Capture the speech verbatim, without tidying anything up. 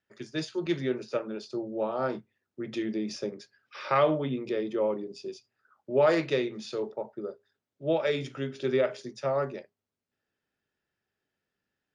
because this will give the understanding as to why we do these things, how we engage audiences, why are games so popular, what age groups do they actually target.